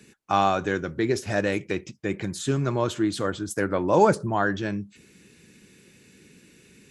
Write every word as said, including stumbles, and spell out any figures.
Uh, they're the biggest headache. They, they consume the most resources. They're the lowest margin.